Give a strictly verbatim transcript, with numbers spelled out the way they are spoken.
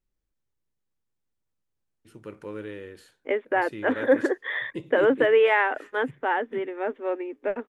Superpoderes así Exacto. gratis. Todo sería más fácil y más bonito.